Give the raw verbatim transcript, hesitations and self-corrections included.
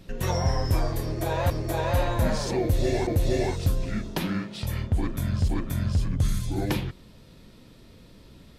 It's so hard, hard to get rich, but easy, but easy to be broke.